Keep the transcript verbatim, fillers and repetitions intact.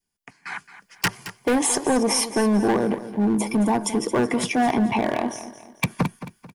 This was a springboard for him to conduct his orchestra in Paris.